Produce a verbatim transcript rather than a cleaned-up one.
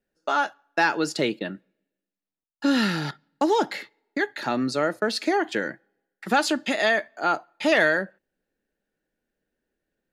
but that was taken. Oh, look! Here comes our first character. Professor Pear, uh, Pear